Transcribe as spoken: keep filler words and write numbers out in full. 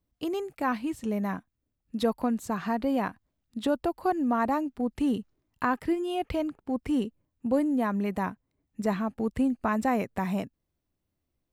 ᱤᱧᱤᱧ ᱠᱟᱺᱦᱤᱥ ᱞᱮᱱᱟ ᱡᱚᱠᱷᱚᱱ ᱥᱟᱦᱟᱨ ᱨᱮᱭᱟᱜ ᱡᱚᱛᱚᱠᱷᱚᱱ ᱢᱟᱨᱟᱝ ᱯᱩᱛᱷᱤ ᱟᱹᱠᱷᱨᱤᱧᱤᱭᱟᱹ ᱴᱷᱮᱱ ᱯᱩᱛᱷᱤ ᱵᱟᱹᱧ ᱧᱟᱢ ᱞᱮᱫᱟ ᱡᱟᱦᱟᱸ ᱯᱩᱛᱷᱤᱧ ᱯᱟᱸᱡᱟᱭᱮᱫ ᱛᱟᱦᱮᱸᱫ ᱾